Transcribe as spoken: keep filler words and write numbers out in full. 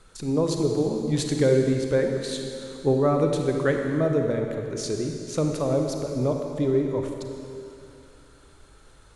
So Nosnibor used to go to these banks, or rather to the great mother bank of the city, sometimes but not very often.